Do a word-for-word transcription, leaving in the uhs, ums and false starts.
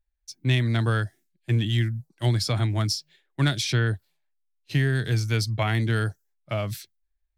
name, number, and you only saw him once. We're not sure. Here is this binder of